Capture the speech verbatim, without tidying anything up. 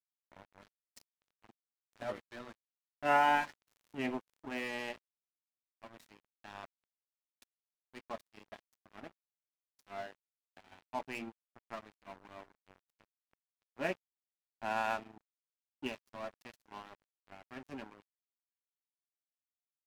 How was feeling? Uh, yeah, look, we're obviously um, we got to get back to running, so uh, hopping, recovery's gone well with the leg. Um, yeah, so I've tested mine with uh, Brenton and we're